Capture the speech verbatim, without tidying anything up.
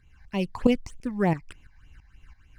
I quit the wreck.